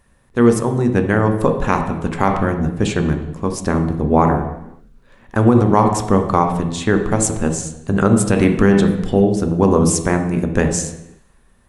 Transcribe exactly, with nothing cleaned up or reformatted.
There was only the narrow footpath of the trapper and the fisherman close down to the water, and when the rocks broke off in sheer precipice, an unsteady bridge of poles and willows spanned the abyss.